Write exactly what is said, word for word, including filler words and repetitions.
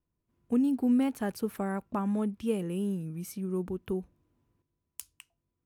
Onígun mẹ́ta tó farapamọ́ díẹ̀ lẹ́yìn ìrísí roboto.